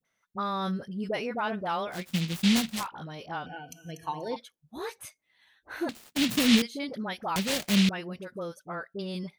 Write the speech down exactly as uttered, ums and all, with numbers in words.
Um, You Bet Your Bottom Dollar I transitioned my my um my college. What? I transitioned my closet and my winter clothes are in